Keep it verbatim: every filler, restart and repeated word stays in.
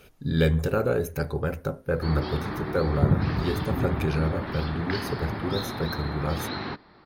L'entrada està coberta per una petita teulada i està flanquejada per dues obertures rectangulars.